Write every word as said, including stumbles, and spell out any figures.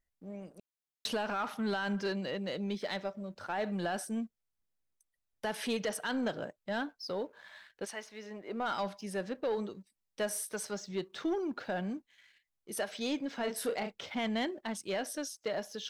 Schlaraffenland in, in, in mich einfach nur treiben lassen. Da fehlt das andere, ja, so. Das heißt, wir sind immer auf dieser Wippe und das, das, was wir tun können, ist auf jeden Fall zu erkennen, als erstes, der erste